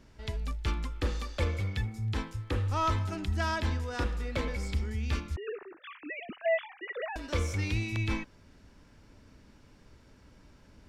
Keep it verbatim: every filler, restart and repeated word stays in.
Oftentimes you have been mistreated in the sea.